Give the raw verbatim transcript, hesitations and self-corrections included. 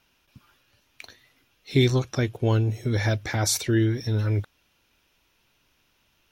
He looked like one who had passed through an uncomfortable